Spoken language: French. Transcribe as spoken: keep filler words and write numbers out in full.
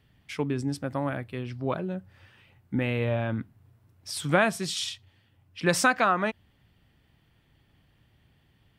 show business, mettons, euh, que je vois, là. Mais euh, souvent, je, je le sens quand même.